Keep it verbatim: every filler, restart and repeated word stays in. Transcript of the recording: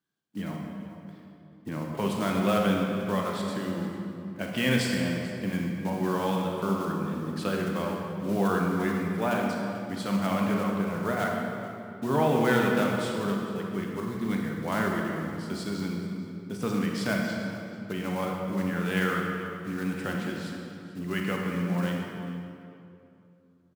you know, you know, post nine eleven brought us to Afghanistan, and then while we were all in the fervor and excited about war and waving flags, we somehow ended up in Iraq. We were all aware that that was sort of like, wait, what are we doing here? Why are we doing this? This isn't, this doesn't make sense. But you know what? When you're there, you're in the trenches, and you wake up in the morning,